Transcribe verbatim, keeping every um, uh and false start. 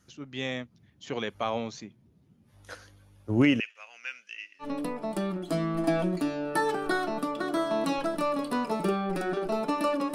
ou bien sur les parents aussi? Oui, les parents même des...